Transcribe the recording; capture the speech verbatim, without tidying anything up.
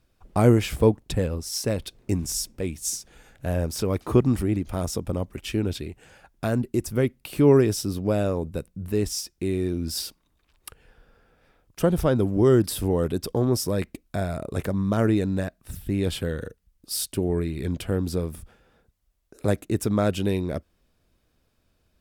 Irish folk tales set in space. Um, so I couldn't really pass up an opportunity. And it's very curious as well that this is... trying to find the words for it. It's almost like uh, like a marionette theatre story in terms of, like, it's imagining a